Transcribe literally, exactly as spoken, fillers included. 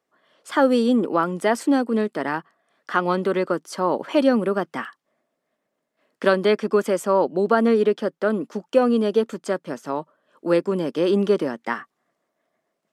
사위인 왕자 순화군을 따라 강원도를 거쳐 회령으로 갔다. 그런데 그곳에서 모반을 일으켰던 국경인에게 붙잡혀서 왜군에게 인계되었다.